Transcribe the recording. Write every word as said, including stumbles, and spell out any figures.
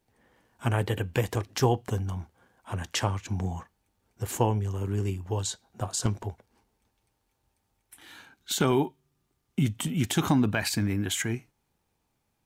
and I did a better job than them, and I charged more. The formula really was that simple. So you you took on the best in the industry.